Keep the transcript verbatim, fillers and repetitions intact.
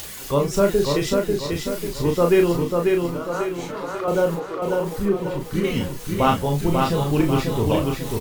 কনসার্টের শেষে শেষে শ্রোতাদের শ্রোতাদের শ্রোতাদের প্রিয় প্রিয় বা কম্পোজিশন পরিবেশিত হয়।